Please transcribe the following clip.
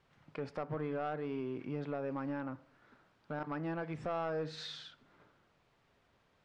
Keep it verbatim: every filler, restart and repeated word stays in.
que está por llegar y, y es la de mañana. La de mañana quizá es